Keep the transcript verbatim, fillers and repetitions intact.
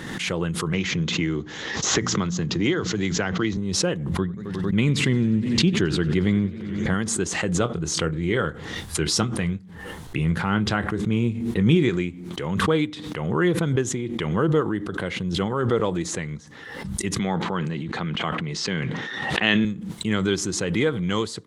shell information to you six months into the year for the exact reason you said. We're, we're mainstream teachers are giving parents this heads up at the start of the year. If there's something, be in contact with me immediately. Don't wait. Don't worry if I'm busy. Don't worry about repercussions. Don't worry about all these things. It's more important that you come and talk to me soon. And, you know, there's this idea of no surprise